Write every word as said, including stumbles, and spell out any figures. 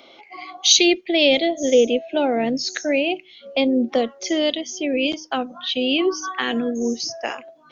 She played Lady Florence Craye in the third series of "Jeeves and Wooster".